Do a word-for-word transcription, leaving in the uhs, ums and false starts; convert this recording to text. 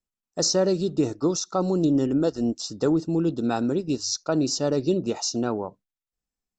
Asarag i d-ihegga Useqqamu n yinelmaden n tesdawit Mulud Mɛemmri deg tzeqqa n yisaragen di Ḥesnawa.